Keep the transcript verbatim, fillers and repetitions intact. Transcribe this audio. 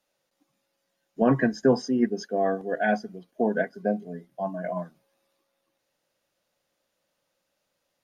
One can still see the scar where acid was poured accidentally on my arm.